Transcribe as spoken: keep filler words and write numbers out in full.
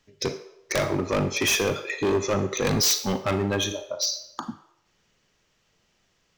Karl von Fischer et Leo von Klenz ont aménagé la place.